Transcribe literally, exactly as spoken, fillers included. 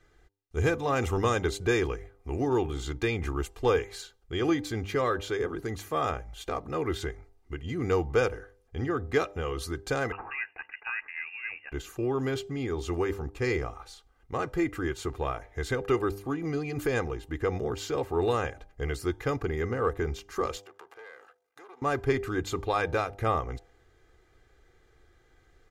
The headlines remind us daily, the world is a dangerous place. The elites in charge say everything's fine, stop noticing. But you know better, and your gut knows that time is four missed meals away from chaos. My Patriot Supply has helped over three million families become more self-reliant and is the company Americans trust to prepare. Go to my patriot supply dot com and